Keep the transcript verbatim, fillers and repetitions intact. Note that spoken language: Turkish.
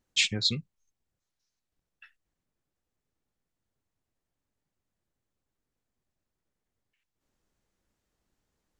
düşünüyorsun?